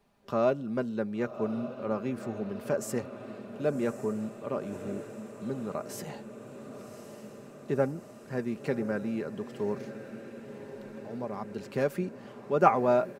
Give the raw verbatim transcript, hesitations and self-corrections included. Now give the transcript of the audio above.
قال: من لم يكن رغيفه من فأسه لم يكن رأيه من رأسه. إذن هذه كلمة للدكتور عمر عبد الكافي ودعوة